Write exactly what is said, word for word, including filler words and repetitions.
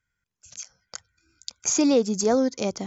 все леди делают это